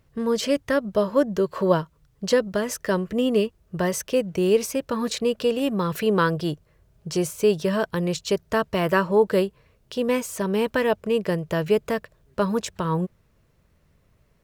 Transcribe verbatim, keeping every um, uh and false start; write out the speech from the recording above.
मुझे तब बहुत दुख हुआ जब बस कंपनी ने बस के देर से पहुँचने के लिए माफी मांगी, जिससे यह अनिश्चितता पैदा हो गई कि मैं समय पर अपने गंतव्य तक पहुँच पाऊँ।